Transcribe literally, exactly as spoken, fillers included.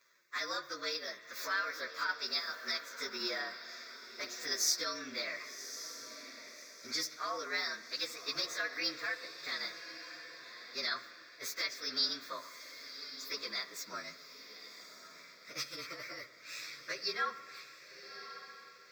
I love the way the, the flowers are popping out next to the, uh, next to the stone there. And just all around. I guess it, it makes our green carpet kind of, you know, especially meaningful. I was thinking that this morning. But you know,